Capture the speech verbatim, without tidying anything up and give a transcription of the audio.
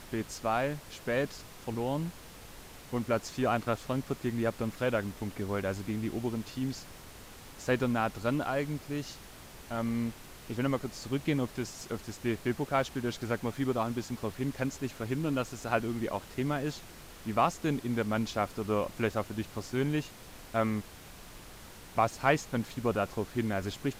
B zwei spät verloren und Platz vier Eintracht Frankfurt, gegen die habt ihr am Freitag einen Punkt geholt. Also gegen die oberen Teams seid ihr nah dran eigentlich. Ähm, ich will noch mal kurz zurückgehen auf das, auf das D F B-Pokalspiel. Du hast gesagt, man fiebert da ein bisschen drauf hin, kannst nicht verhindern, dass es halt irgendwie auch Thema ist. Wie war es denn in der Mannschaft oder vielleicht auch für dich persönlich? Ähm, was heißt, man fiebert da drauf hin? Also spricht